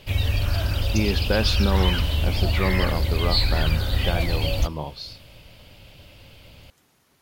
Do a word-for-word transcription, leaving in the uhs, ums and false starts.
He is best known as the drummer of the rock band Daniel Amos.